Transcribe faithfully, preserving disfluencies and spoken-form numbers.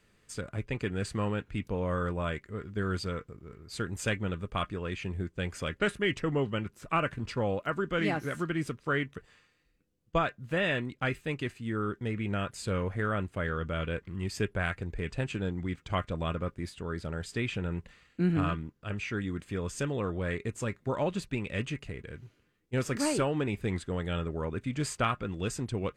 So I think in this moment, people are like, there is a, a certain segment of the population who thinks like, this Me Too movement, it's out of control. Everybody, yes. everybody's afraid. For... But then I think if you're maybe not so hair on fire about it and you sit back and pay attention, and we've talked a lot about these stories on our station, and mm-hmm. um, I'm sure you would feel a similar way. It's like we're all just being educated. You know, it's like right. so many things going on in the world. If you just stop and listen to what